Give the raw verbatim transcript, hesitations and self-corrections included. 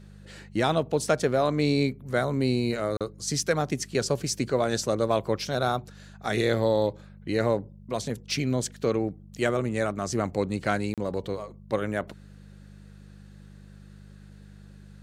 Jano v podstate veľmi, veľmi systematicky a sofistikovane sledoval Kočnera a jeho, jeho vlastne činnosť, ktorú ja veľmi nerad nazývam podnikaním, lebo to pre mňa